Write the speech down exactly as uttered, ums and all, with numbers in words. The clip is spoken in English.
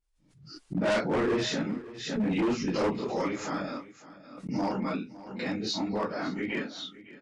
Backwardation when used without the qualifier normal can be somewhat ambiguous.